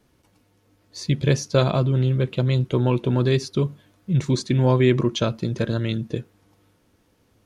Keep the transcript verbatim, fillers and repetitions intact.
Si presta ad un invecchiamento molto modesto in fusti nuovi e bruciati internamente.